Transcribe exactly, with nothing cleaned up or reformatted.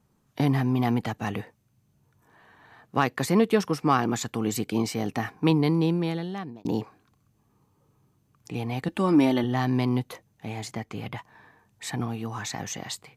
Enhän minä mitä päly. Vaikka se nyt joskus maailmassa tulisikin sieltä, minne niin mielellään meni. Lieneekö tuo mielellään mennyt, eihän sitä tiedä, sanoi Juha säyseästi.